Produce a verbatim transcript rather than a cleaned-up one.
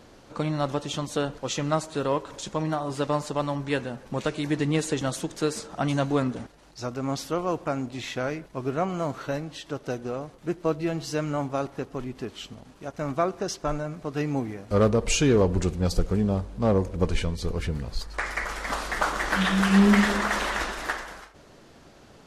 Koninie na dwa tysiące osiemnasty rok przypomina zaawansowaną biedę, bo takiej biedy nie stać na sukces ani na błędy. Zademonstrował Pan dzisiaj ogromną chęć do tego, by podjąć ze mną walkę polityczną. Ja tę walkę z Panem podejmuję. Rada przyjęła budżet miasta Konina na rok dwa tysiące osiemnasty.